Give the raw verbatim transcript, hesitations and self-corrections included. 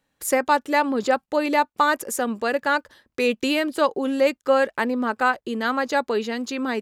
व्हॉट्सऍपांतल्या म्हज्या पयल्या पांच संपर्कांक पेटीएम चो उल्लेख कर आनी म्हाका इनामाच्या पयशांची म्हायती